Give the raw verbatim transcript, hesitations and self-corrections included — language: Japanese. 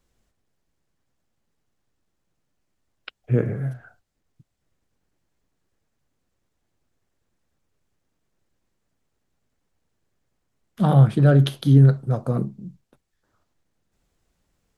へえ。ああ、左利きな、なんか、